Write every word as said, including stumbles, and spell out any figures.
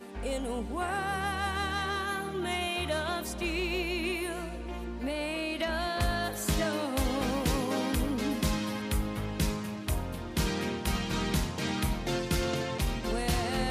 In a world made of steel, made of stone.